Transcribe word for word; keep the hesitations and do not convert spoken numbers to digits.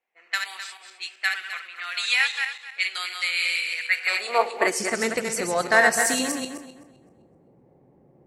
un dictamen por minoría en donde requerimos precisamente que se votara sin